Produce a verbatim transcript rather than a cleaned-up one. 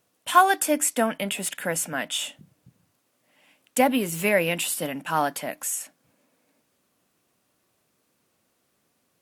Politics don't interest Chris much. Debbie is very interested in politics.